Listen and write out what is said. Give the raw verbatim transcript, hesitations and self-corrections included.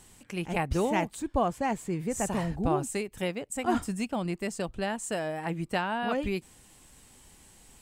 Les cadeaux. Ça a-tu passé assez vite ça à ton goût? Ça a passé très vite. C'est quand ah. tu dis qu'on était sur place euh, à huit heures, oui. puis